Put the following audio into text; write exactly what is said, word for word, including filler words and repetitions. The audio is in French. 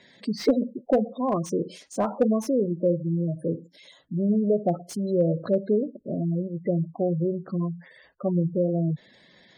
qui comprend, c'est, ça a commencé aux États-Unis, en fait. Lui, il est parti euh, très tôt, euh, il était en Corville quand, quand mon père